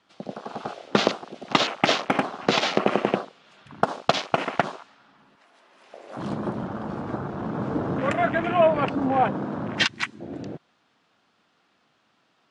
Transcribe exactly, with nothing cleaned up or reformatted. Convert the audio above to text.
Рок-н-ролл, вашу мать!